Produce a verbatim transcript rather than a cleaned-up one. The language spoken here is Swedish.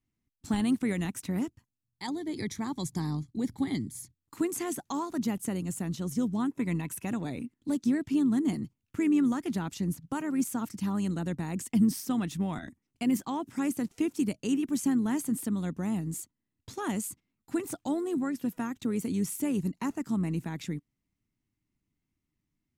Planning for your next trip? Elevate your travel style with Quince. Quince has all the jet-setting essentials you'll want for your next getaway, like European linen, premium luggage options, buttery soft Italian leather bags, and so much more. And is all priced at fifty to eighty percent less than similar brands. Plus, Quince only works with factories that use safe and ethical manufacturing.